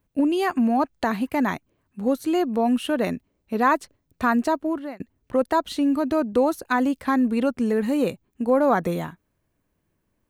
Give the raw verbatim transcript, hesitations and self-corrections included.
ᱩᱱᱤᱭᱟᱜ ᱢᱚᱛ ᱛᱟᱦᱮᱸᱠᱟᱱᱟᱭ ᱵᱷᱳᱸᱥᱞᱮ ᱵᱚᱝᱥᱚ ᱨᱮᱱ ᱨᱟᱡᱽ ᱛᱷᱟᱧᱡᱟᱵᱷᱩᱨ ᱨᱮᱱ ᱯᱨᱚᱛᱟᱯ ᱥᱤᱝᱦᱚ ᱫᱚ ᱫᱳᱥ ᱟᱞᱤ ᱠᱷᱟᱱ ᱵᱤᱨᱩᱫᱷ ᱞᱟᱹᱲᱦᱟᱹᱭᱮ ᱜᱚᱲᱚ ᱟᱫᱮᱭᱟ ᱾